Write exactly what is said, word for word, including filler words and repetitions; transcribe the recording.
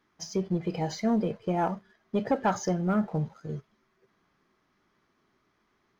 signification des pierres n'est que partiellement comprise.